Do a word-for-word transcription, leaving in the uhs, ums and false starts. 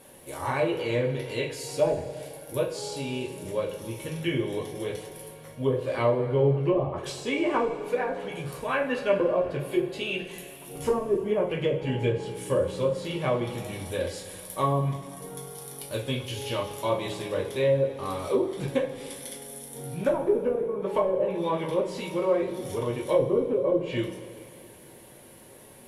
I am excited. Let's see what we can do with with our gold blocks. See how fast we can climb this number up to fifteen. From it, we have to get through this first. So let's see how we can do this. Um, I think just jump, obviously, right there. Uh, oh, not gonna try to go in the fire any longer. But let's see. What do I? What do I do? Oh, go to. Oh, shoot.